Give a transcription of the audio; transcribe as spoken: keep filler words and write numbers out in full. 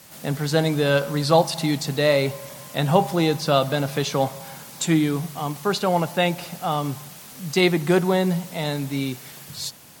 and presenting the results to you today, and hopefully it's uh, beneficial to you. Um, first, I want to thank um, David Goodwin and the